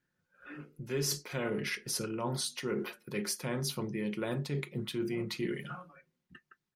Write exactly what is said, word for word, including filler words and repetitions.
This parish is a long strip that extends from the Atlantic into the interior.